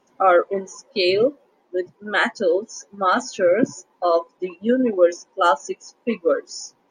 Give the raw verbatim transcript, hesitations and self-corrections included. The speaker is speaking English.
are on scale with Mattel's Masters of the Universe Classics figures.